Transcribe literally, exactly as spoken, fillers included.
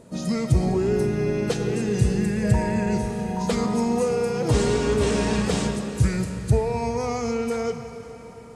Slip away, slip away before I let